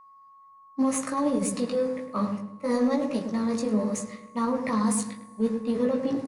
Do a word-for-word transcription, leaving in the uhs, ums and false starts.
Moscow Institute of Thermal Technology was now tasked with developing